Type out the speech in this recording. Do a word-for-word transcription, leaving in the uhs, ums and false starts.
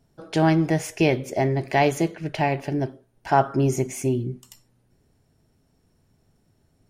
Philip joined the Skids and McIsaac retired from the pop music scene.